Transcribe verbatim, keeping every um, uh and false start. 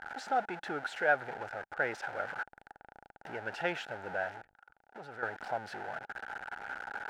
Let's not be too extravagant with our praise, however. The imitation of the bag was a very clumsy one.